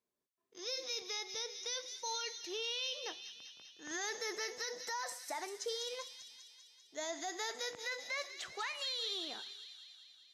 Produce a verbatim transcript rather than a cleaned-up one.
The fourteen. The seventeen. The twenty.